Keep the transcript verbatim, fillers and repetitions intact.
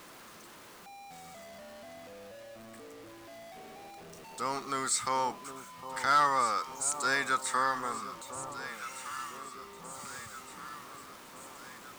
Don't lose hope. Kara, stay determined.